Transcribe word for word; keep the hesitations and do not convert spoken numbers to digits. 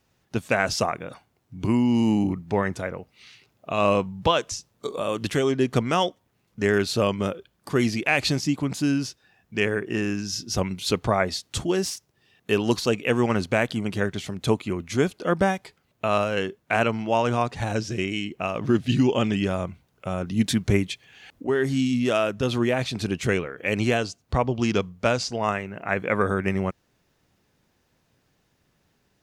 The Fast Saga. Boo, boring title. Uh, but uh, the trailer did come out. There's some uh, crazy action sequences. There is some surprise twist. It looks like everyone is back. Even characters from Tokyo Drift are back. Uh, Adam Wallyhawk has a uh, review on the, uh, uh, the YouTube page where he uh, does a reaction to the trailer. And he has probably the best line I've ever heard anyone.